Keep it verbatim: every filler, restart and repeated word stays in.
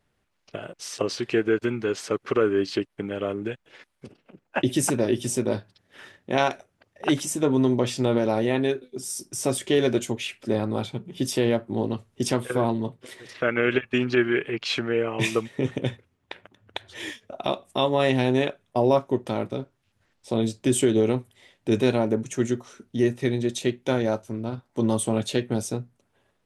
Ya, Sasuke dedin de Sakura diyecektin herhalde. İkisi de, ikisi de. Ya ikisi de bunun başına bela. Yani S- Sasuke ile de çok şipleyen var. Hiç şey yapma onu. Hiç hafife Evet, alma. sen öyle deyince bir ekşimeyi aldım. A- Ama yani Allah kurtardı. Sana ciddi söylüyorum. Dedi herhalde bu çocuk yeterince çekti hayatında. Bundan sonra çekmesin.